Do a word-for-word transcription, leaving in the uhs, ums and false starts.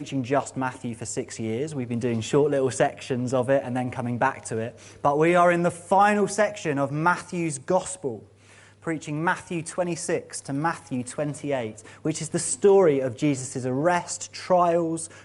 teaching just Matthew for six years. We've been doing short little sections of it and then coming back to it. But we are in the final section of Matthew's Gospel, preaching Matthew twenty-six to Matthew twenty-eight, which is the story of Jesus' arrest, trials,